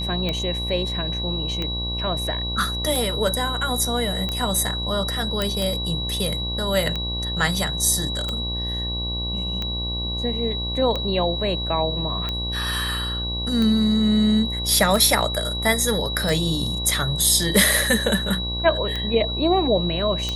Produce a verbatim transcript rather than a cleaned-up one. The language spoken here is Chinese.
方也是非常出名，是跳伞啊。对，我知道澳洲有人跳伞，我有看过一些影片，所以我也蛮想试的。嗯，就是就你有畏高吗？嗯，小小的，但是我可以尝试。那我也因为我没有试